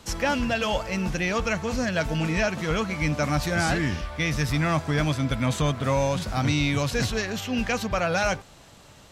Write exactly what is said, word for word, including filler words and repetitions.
Escándalo, entre otras cosas, en la comunidad arqueológica internacional, sí. que dice, si no nos cuidamos entre nosotros, amigos, es, es un caso para Lara